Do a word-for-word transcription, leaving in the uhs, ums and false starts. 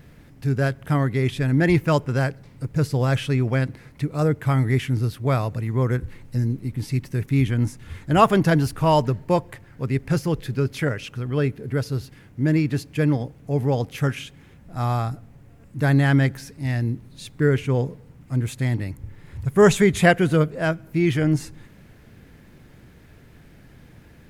to that congregation, and many felt that that epistle actually went to other congregations as well, but he wrote it, and you can see, to the Ephesians. And oftentimes it's called the book or the epistle to the church, because it really addresses many just general overall church uh, dynamics and spiritual understanding. The first three chapters of Ephesians